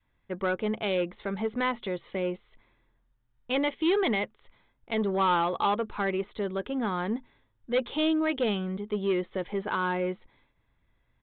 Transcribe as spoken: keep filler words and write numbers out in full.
the broken eggs from his master's face. In a few minutes, and while all the party stood looking on, the king regained the use of his eyes.